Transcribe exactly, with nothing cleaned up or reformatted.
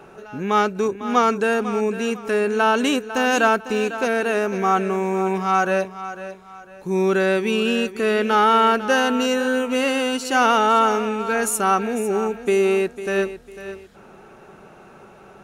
मधु मद मुदित लालित राति कर मनोहर कुरवीक नाद निर्वेशांग समुपेत